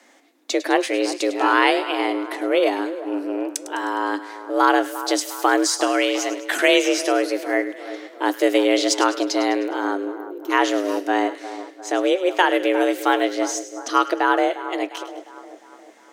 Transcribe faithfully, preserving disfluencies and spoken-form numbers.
two countries, Dubai and Korea. Mm-hmm. Uh, a lot of just fun stories and crazy stories we've heard uh, through the years just talking to him um, casually. But so we, we thought it'd be really fun to just talk about it in a